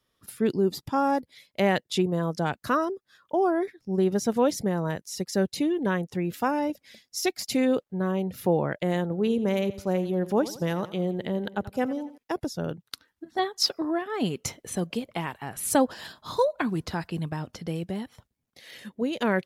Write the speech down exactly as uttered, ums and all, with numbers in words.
fruit loops pod at gmail dot com or leave us a voicemail at six oh two, nine three five, six two nine four, and we may play your voicemail in an upcoming episode. That's right. So get at us. So who are we talking about today, Beth? We are